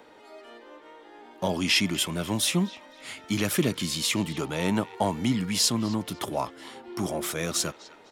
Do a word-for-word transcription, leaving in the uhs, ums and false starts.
Enrichi de son invention, il a fait l'acquisition du domaine en mille huit cent quatre-vingt-treize pour en faire sa